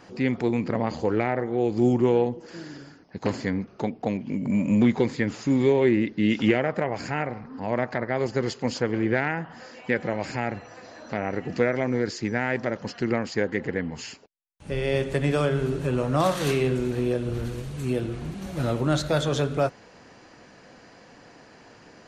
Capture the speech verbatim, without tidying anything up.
Tiempo de un trabajo largo, duro, Con, con, con, muy concienzudo y, y, y ahora a trabajar, ahora cargados de responsabilidad y a trabajar para recuperar la universidad y para construir la universidad que queremos. He tenido el, el honor y, el, y, el, y el, en algunos casos el placer